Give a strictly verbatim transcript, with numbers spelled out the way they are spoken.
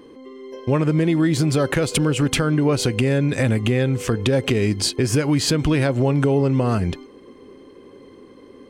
One of the many reasons our customers return to us again and again for decades is that we simply have one goal in mind: